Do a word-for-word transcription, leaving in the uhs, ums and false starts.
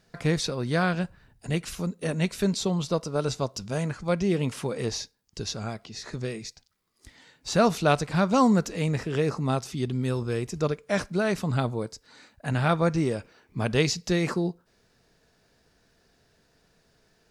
heeft ze al jaren en ik, vond, en ik vind soms dat er wel eens wat te weinig waardering voor is, tussen haakjes geweest. Zelf laat ik haar wel met enige regelmaat via de mail weten dat ik echt blij van haar word en haar waardeer, maar deze tegel